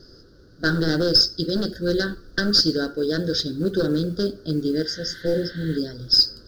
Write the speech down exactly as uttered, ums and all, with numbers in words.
Bangladesh y Venezuela han sido apoyándose mutuamente en diversos foros mundiales.